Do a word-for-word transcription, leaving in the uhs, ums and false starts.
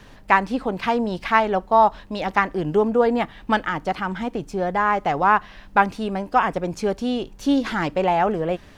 การที่คนไข้มีไข้แล้วก็มีอาการอื่นร่วมด้วยเนี่ยมันอาจจะทำให้ติดเชื้อได้แต่ว่าบางทีมันก็อาจจะเป็นเชื้อที่ที่หายไปแล้วหรืออะไร